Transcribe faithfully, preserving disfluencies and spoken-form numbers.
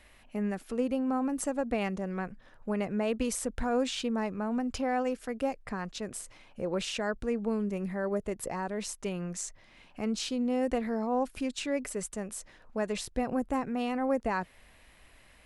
In the fleeting moments of abandonment, when it may be supposed she might momentarily forget conscience, it was sharply wounding her with its adder stings, and she knew that her whole future existence, whether spent with that man or without,